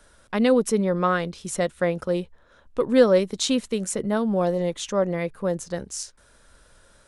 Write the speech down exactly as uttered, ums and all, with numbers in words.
"I know what's in your mind," he said frankly, "but really, the chief thinks it no more than an extraordinary coincidence."